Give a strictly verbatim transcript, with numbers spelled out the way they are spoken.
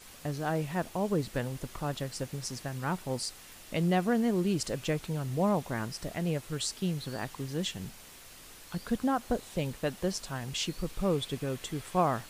as I had always been with the projects of Missus Van Raffles, and never in the least objecting on moral grounds to any of her schemes of acquisition. I could not but think that this time she proposed to go too far.